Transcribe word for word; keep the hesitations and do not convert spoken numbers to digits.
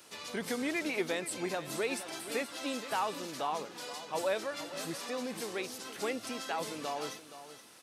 Through community events, we have raised fifteen thousand dollars. However, we still need to raise twenty thousand dollars